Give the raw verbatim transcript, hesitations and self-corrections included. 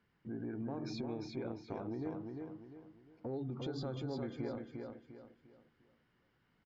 bir maksimum fiyat tahmini oldukça saçma bir fiyat.